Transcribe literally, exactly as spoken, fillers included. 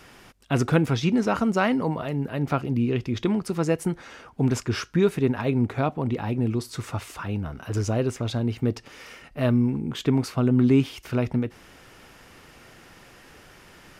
Also können verschiedene Sachen sein, um einen einfach in die richtige Stimmung zu versetzen, um das Gespür für den eigenen Körper und die eigene Lust zu verfeinern. Also sei das wahrscheinlich mit ähm, stimmungsvollem Licht, vielleicht mit